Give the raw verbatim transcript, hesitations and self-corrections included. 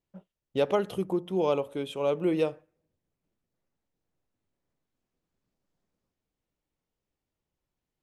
Il n'y a pas le truc autour, alors que sur la bleue, il y a.